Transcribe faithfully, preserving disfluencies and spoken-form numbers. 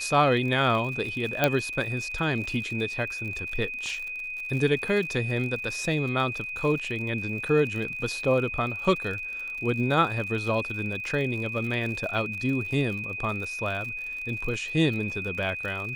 sorry now that he had ever spent his time teaching the Texan to pitch, and it occurred to him that the same amount of coaching and encouragement bestowed upon Hooker would not have resulted in the training of a man to outdo him upon the slab and push him into the background.